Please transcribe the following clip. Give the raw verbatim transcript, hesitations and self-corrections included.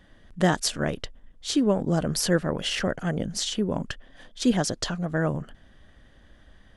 That's right. She won't let him serve her with short onions, she won't. She has a tongue of her own.